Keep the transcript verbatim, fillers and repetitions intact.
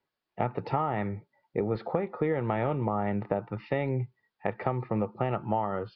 At the time, it was quite clear in my own mind that the thing had come from the planet Mars.